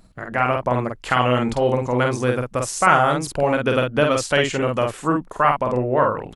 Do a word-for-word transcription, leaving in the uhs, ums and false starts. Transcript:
I got up on the counter and told Uncle Emsley that the signs pointed to the devastation of the fruit crop of the world.